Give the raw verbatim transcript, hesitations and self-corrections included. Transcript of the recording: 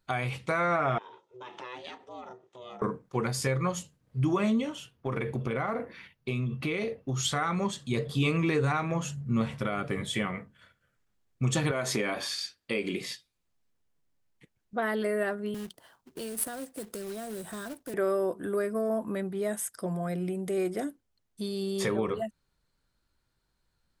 a esta batalla por, por, por hacernos dueños, por recuperar en qué usamos y a quién le damos nuestra atención. Muchas gracias, Eglis. Vale, David. Eh, sabes que te voy a dejar, pero luego me envías como el link de ella y lo voy Seguro. a